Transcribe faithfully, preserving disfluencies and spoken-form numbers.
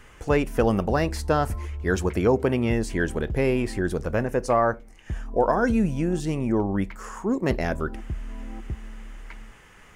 plate, fill in the blank stuff, here's what the opening is, here's what it pays, here's what the benefits are? Or are you using your recruitment advert